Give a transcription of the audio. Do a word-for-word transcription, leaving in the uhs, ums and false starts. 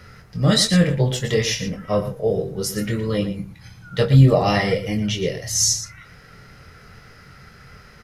The most notable tradition of all was the dueling W I N G S.